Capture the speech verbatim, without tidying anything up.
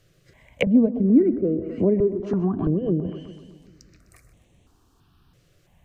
If you would communicate what it is that you want and need,